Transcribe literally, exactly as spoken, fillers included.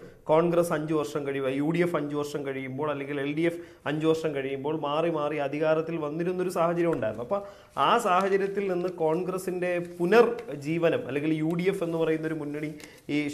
കോൺഗ്രസ് അഞ്ച് വർഷം കഴിയുമ്പോൾ, യു ഡി എഫ് അഞ്ച് വർഷം കഴിയുമ്പോൾ, അല്ലെങ്കിൽ എൽ ഡി എഫ് അഞ്ച് വർഷം കഴിയുമ്പോൾ മാറി മാറി അധികാരത്തിൽ വന്നിരുന്നൊരു സാഹചര്യം ഉണ്ടായിരുന്നു. അപ്പോൾ ആ സാഹചര്യത്തിൽ നിന്ന് കോൺഗ്രസിൻ്റെ പുനർജീവനം അല്ലെങ്കിൽ യു ഡി എഫ് എന്ന് പറയുന്നൊരു മുന്നണി ഈ